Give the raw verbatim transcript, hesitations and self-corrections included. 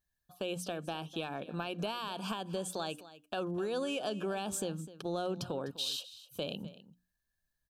faced our backyard. My dad had this like a really aggressive blowtorch thing.